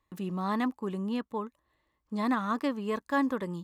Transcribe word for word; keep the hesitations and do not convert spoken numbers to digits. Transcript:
വിമാനം കുലുങ്ങിയപ്പോൾ ഞാൻ ആകെ വിയർക്കാൻ തുടങ്ങി.